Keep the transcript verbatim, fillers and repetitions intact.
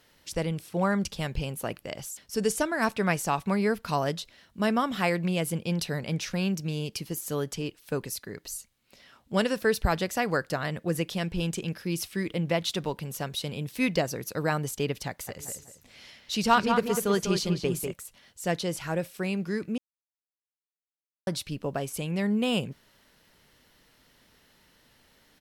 that informed campaigns like this. So the summer after my sophomore year of college, my mom hired me as an intern and trained me to facilitate focus groups. One of the first projects I worked on was a campaign to increase fruit and vegetable consumption in food deserts around the state of Texas. Texas. She taught she me taught the me facilitation, facilitation basics, such as how to frame group meetings, knowledge people by saying their name,